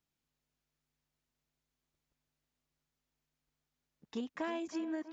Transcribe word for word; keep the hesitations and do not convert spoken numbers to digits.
議会事務